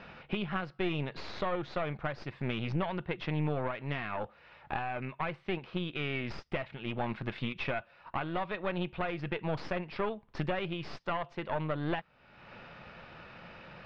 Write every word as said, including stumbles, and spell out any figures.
He has been so, so impressive for me. He's not on the pitch anymore right now. Um, I think he is definitely one for the future. I love it when he plays a bit more central. Today he started on the left.